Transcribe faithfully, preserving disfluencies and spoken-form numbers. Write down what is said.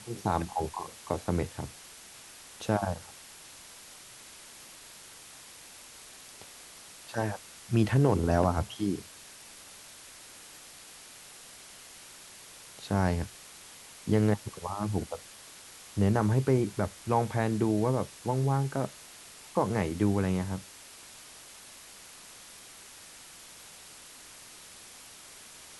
ที่สามของเกาะเกาะเสม็ดครับใช่ใช่ครับมีถนนแล้วอะครับพี่ใช่ครับยังไงผมว่าผมแบบแนะนำให้ไปแบบลองแพลนดูว่าแบบว่างๆก็เกาะไหนดูอะไรเงี้ยครับ